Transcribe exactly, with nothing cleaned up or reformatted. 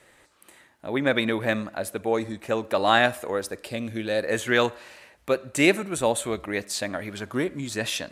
Uh, we maybe know him as the boy who killed Goliath or as the king who led Israel, but David was also a great singer. He was a great musician.